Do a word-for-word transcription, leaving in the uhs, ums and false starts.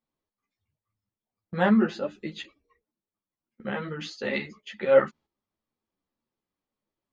Members of each member state together